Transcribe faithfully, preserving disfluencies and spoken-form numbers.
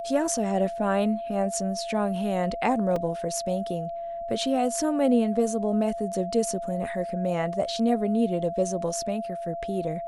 She also had a fine, handsome, strong hand, admirable for spanking, but she had so many invisible methods of discipline at her command that she never needed a visible spanker for Peter.